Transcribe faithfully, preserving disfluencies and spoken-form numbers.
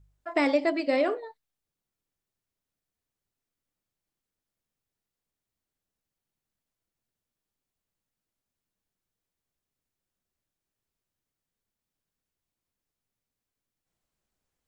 पहले कभी गए हो?